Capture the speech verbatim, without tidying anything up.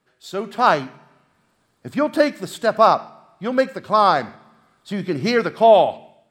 so tight, if you'll take the step up, you'll make the climb so you can hear the call.